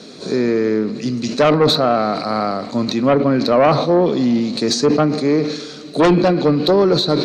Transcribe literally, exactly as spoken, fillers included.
eh, invitarlos a, a continuar con el trabajo y que sepan que cuentan con todos los actores